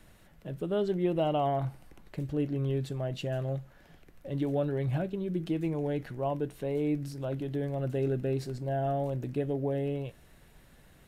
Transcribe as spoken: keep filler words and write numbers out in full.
And for those of you that are completely new to my channel and you're wondering how can you be giving away Karambit Fades like you're doing on a daily basis now in the giveaway